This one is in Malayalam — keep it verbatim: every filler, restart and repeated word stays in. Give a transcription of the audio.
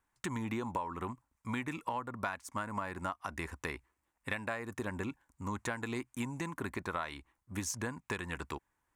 ലെഫ്റ്റ് മീഡിയം ബൗളറും മിഡിൽ ഓർഡർ ബാറ്റ്സ്മാനുമായിരുന്ന അദ്ദേഹത്തെ രണ്ടായിരത്തി രണ്ടിൽ നൂറ്റാണ്ടിലെ ഇന്ത്യൻ ക്രിക്കറ്ററായി വിസ്ഡൻ തിരഞ്ഞെടുത്തു.